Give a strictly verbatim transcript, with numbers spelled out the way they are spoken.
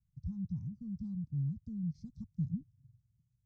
thoang thoảng hương thơm của tương rất hấp dẫn.